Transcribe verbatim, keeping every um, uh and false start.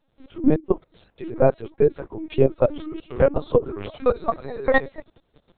instrumento que le da certeza, confianza a los problemas sobre los